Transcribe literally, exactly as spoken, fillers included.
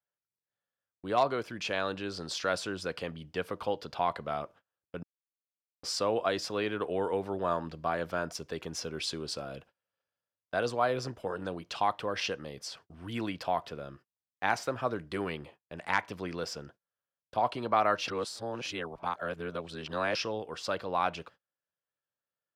We all go through challenges and stressors that can be difficult to talk about, but so isolated or overwhelmed by events that they consider suicide. That is why it is important that we talk to our shipmates, really talk to them, ask them how they're doing, and actively listen. Talking about our choice, whether that was national or psychological,